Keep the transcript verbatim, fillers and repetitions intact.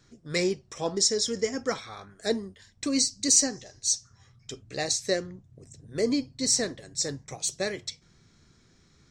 made promises with Abraham and to his descendants, to bless them with many descendants and prosperity.